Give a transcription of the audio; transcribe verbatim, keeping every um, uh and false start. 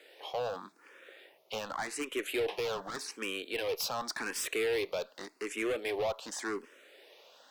home. And I think if you'll bear with me, you know, it sounds kind of scary, but if you let me walk you through